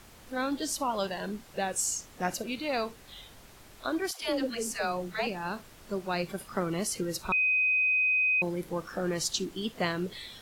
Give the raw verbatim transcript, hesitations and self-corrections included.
Don't just swallow them. That's that's what you do. Understandably so, Rhea, the wife of Cronus, who is possible only for Cronus to eat them,